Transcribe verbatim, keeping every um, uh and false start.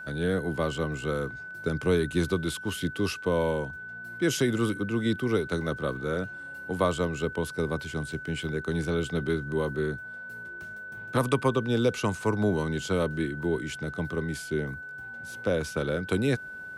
A nie uważam, że ten projekt jest do dyskusji tuż po pierwszej i dru- drugiej turze tak naprawdę. Uważam, że Polska dwa tysiące pięćdziesiąt jako niezależne by byłaby prawdopodobnie lepszą formułą. Nie trzeba by było iść na kompromisy z P S L em. To nie